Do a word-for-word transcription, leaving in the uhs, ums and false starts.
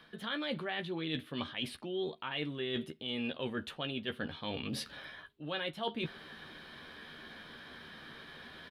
The time I graduated from high school, I lived in over twenty different homes. When I tell people